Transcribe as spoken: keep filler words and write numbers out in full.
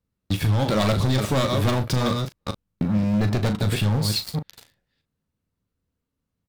différentes. Alors la première fois, Valentin n'était pas de confiance.